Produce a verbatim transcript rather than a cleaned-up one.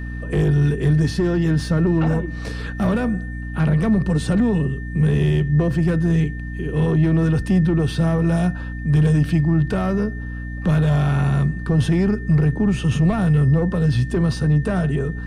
el, el deseo y el saludo. Ahora arrancamos por salud. Eh, vos fíjate, hoy uno de los títulos habla de la dificultad para conseguir recursos humanos, ¿no?, para el sistema sanitario.